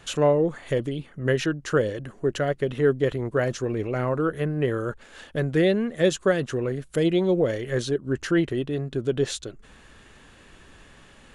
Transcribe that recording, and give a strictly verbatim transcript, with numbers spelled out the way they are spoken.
slow, heavy, measured tread, which I could hear getting gradually louder and nearer, and then as gradually fading away as it retreated into the distance.